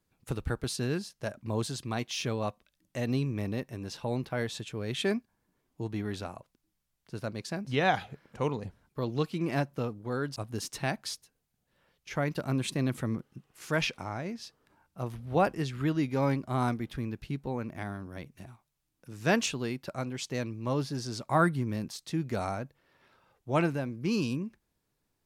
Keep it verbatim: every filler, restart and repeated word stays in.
for the purposes that Moses might show up any minute and this whole entire situation will be resolved. Does that make sense? Yeah, totally. We're looking at the words of this text, trying to understand it from fresh eyes of what is really going on between the people and Aaron right now. Eventually, to understand Moses' arguments to God, one of them being